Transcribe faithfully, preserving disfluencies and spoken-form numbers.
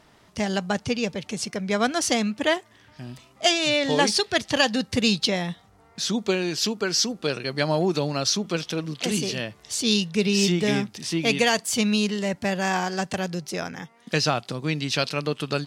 alla batteria perché si cambiavano sempre, eh. e Poi? la super traduttrice. Super, super, super, abbiamo avuto una super traduttrice. Eh sì. Sigrid. Sigrid, Sigrid. E grazie mille per la traduzione. Esatto, quindi ci ha tradotto dal,